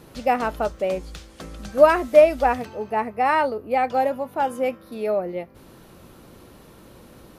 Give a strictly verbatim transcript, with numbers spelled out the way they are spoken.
de garrafa pet. Guardei o, gar o gargalo e agora eu vou fazer aqui, olha.